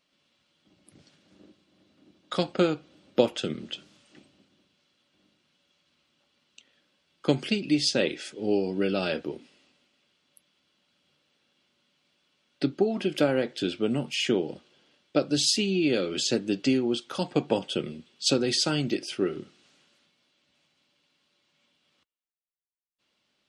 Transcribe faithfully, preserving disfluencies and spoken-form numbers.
Copper-bottomed. Completely safe or reliable. The board of directors were not sure, but the C E O said the deal was copper-bottomed, so they signed it through.